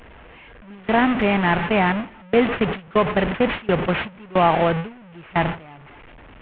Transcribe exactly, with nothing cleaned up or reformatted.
Migranteen artean beltzekiko pertzepzio positiboagoa du gizarteak.